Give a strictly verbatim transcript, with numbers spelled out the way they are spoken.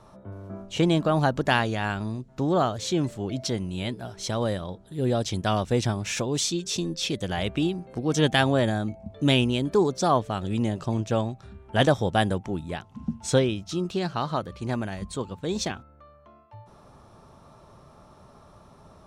全年关怀不打烊，独老幸福一整年啊！小伟哦，又邀请到了非常熟悉亲切的来宾。不过这个单位呢，每年度造访云林空中来的伙伴都不一样，所以今天好好的听他们来做个分享。